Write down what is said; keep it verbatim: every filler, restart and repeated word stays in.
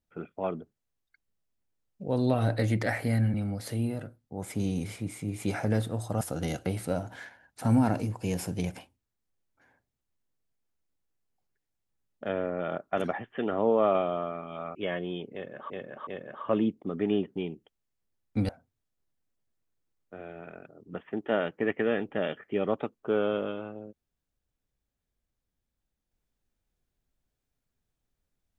في الحوار ده؟ والله أجد أحيانا إني مسير، وفي في في في حالات أخرى صديقي. ف فما رأيك يا صديقي؟ آه انا بحس ان هو يعني آه، آه، خليط ما بين الاتنين. لا. آه بس انت كده كده انت اختياراتك آه